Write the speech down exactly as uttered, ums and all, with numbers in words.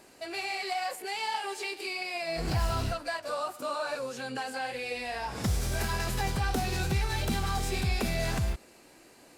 Лесные ручейки, для волков готов твой ужин до зари.